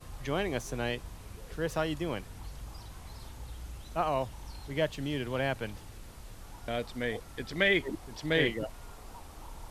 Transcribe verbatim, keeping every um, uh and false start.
joining us tonight. Chris, how you doing? Uh-oh. We got you muted. What happened? Uh, it's me. It's me. It's me.